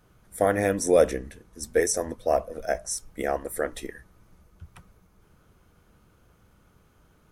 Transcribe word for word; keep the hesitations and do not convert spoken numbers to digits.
Farnham's legend is based on the plot of X: Beyond the Frontier.